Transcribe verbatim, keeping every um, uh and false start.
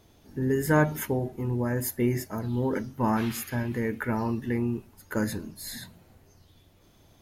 Lizardfolk in wild space are more advanced than their groundling cousins.